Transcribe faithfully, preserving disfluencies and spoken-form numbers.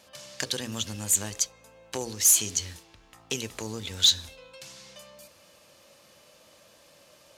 которые можно назвать полусидя или полулежа.